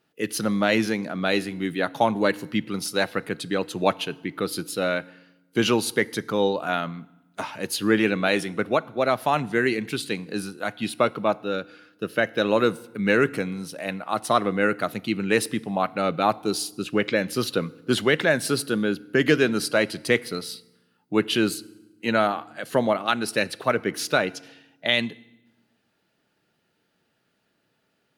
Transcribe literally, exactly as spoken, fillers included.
It's an amazing, amazing movie. I can't wait for people in South Africa to be able to watch it because it's a visual spectacle. Um, it's really an amazing. But what, what I find very interesting is, like you spoke about the, the fact that a lot of Americans and outside of America, I think even less people might know about this, this wetland system. This wetland system is bigger than the state of Texas, which is, you know, from what I understand, it's quite a big state. And